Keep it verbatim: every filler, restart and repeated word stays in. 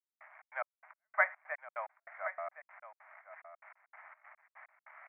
No. Everybody say no. Everybody say no.